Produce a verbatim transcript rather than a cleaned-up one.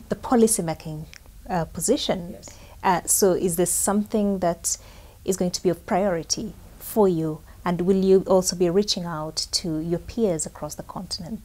the policy-making uh, position. Yes. Uh, so is this something that is going to be of priority for you? And will you also be reaching out to your peers across the continent